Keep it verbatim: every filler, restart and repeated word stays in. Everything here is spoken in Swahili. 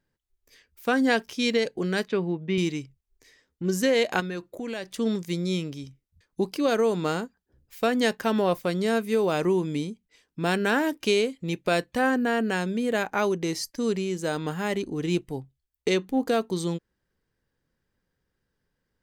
Fanya kile unachohubiri. Mzee amekula chumvi nyingi. Ukiwa Roma, fanya kama wafanyavyo Warumi, maana yake ni patana na mila au desturi za mahali ulipo. Epuka kuzunguka